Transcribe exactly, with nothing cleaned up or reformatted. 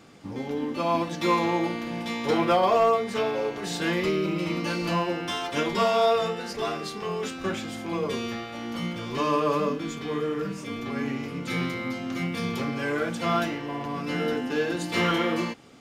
Old dogs go, old dogs always seem to know that love is life's most precious flow, and love is worth the waiting when their time on earth is through.